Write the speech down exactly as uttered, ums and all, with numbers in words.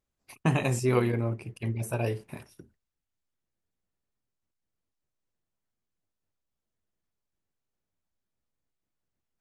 Sí, obvio, no, que quién va a estar ahí.